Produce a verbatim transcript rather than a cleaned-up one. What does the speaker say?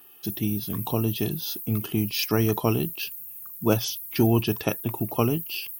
Universities and colleges include Strayer College, West Georgia Technical College,